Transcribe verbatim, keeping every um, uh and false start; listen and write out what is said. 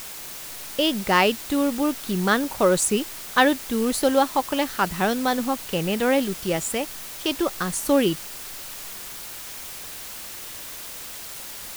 এই গাইড ট্যুৰবোৰ কিমান খৰচী আৰু ট্যুৰ চলোৱাসকলে সাধাৰণ মানুহক কেনেদৰে লুটি আছে সেইটো আচৰিত।